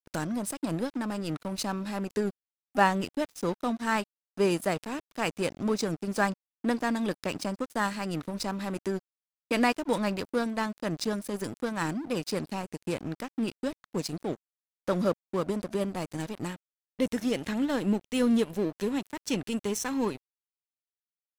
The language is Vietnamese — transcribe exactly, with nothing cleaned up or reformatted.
toán ngân sách nhà nước năm hai nghìn không trăm hai mươi tư và nghị quyết số không hai về giải pháp cải thiện môi trường kinh doanh, nâng cao năng lực cạnh tranh quốc gia hai nghìn không trăm hai mươi tư. Hiện nay các bộ ngành địa phương đang khẩn trương xây dựng phương án để triển khai thực hiện các nghị quyết của chính phủ. Tổng hợp của biên tập viên Đài Tiếng nói Việt Nam. Để thực hiện thắng lợi mục tiêu nhiệm vụ kế hoạch phát triển kinh tế xã hội